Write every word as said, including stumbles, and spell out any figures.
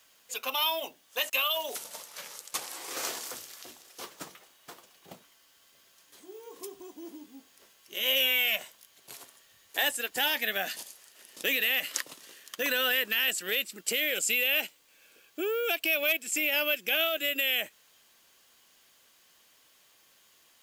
So come on, let's go. Yeah, that's what I'm talking about. Look at that. Look at all that nice rich material, see that? Ooh, I can't wait to see how much gold in there.